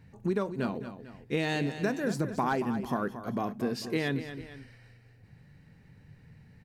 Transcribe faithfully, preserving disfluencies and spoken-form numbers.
We don't know. And then there's the Biden part about this. And